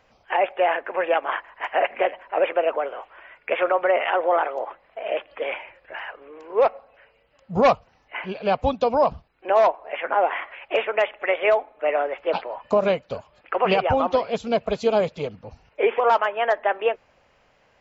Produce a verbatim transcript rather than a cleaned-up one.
a este, ¿cómo se llama? A ver si me recuerdo, que es un nombre algo largo. Este... Bro. Le, le apunto, bro. No, eso nada. Es una expresión, pero a destiempo. Ah, correcto. ¿Cómo le se apunto, llama? Es una expresión a destiempo. Hizo la mañana también.